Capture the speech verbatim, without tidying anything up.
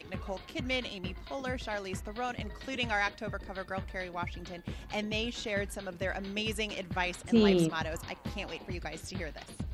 Nicole Kidman, Amy Poehler, Charlize Theron, including our October cover girl, Kerry Washington, and they shared some of their amazing advice and Team. life's mottos. I can't wait for you guys to hear this.